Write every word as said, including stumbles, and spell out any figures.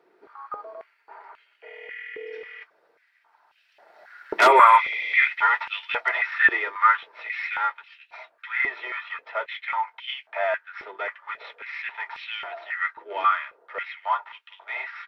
Hello, you're through to the Liberty City Emergency Services. Please use your touch-tone keypad to select which specific service you require. Press one for police,